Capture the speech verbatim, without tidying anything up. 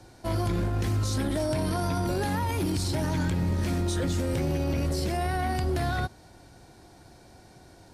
想流泪下，失去一切。